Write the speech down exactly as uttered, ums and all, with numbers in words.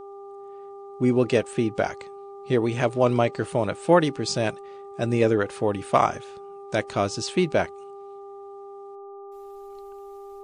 we will get feedback. Here we have one microphone at forty percent and the other at forty-five. That causes feedback.